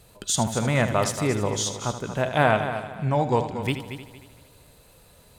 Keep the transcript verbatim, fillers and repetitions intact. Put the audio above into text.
som förmedlas till oss att det är något viktigt